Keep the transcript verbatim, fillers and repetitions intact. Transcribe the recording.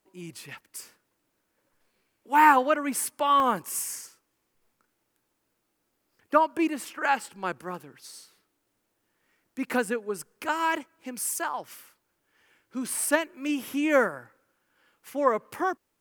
Egypt. Wow, what a response. Don't be distressed, my brothers, because it was God himself who sent me here for a purpose